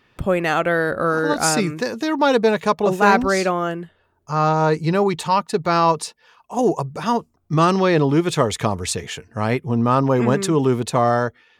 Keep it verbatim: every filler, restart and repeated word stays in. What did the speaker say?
point out or, or well, let's um, see. Th- there might have been a couple of elaborate things. on. Uh, you know, we talked about, oh, about Manwe and Iluvatar's conversation, right? When Manwe mm-hmm. went to Iluvatar